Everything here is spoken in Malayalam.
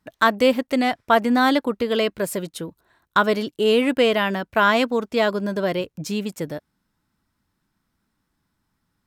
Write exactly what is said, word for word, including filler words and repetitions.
അദ്ദേഹത്തിന് പതിനാല് കുട്ടികളെ പ്രസവിച്ചു, അവരിൽ ഏഴുപേരാണ് പ്രായപൂർത്തിയാകുന്നത് വരെ ജീവിച്ചത്.